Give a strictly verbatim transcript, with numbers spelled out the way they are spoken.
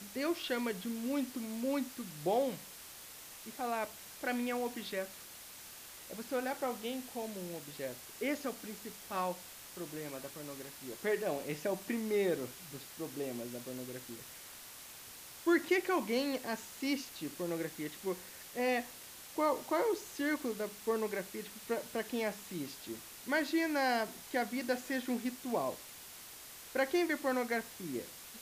Deus chama de muito, muito bom e falar, para mim é um objeto. É você olhar para alguém como um objeto. Esse é o principal problema da pornografia. Perdão, esse é o primeiro dos problemas da pornografia. Por que que alguém assiste pornografia? Tipo, é, qual, qual é o círculo da pornografia tipo, para quem assiste? Imagina que a vida seja um ritual. Para quem vê pornografia,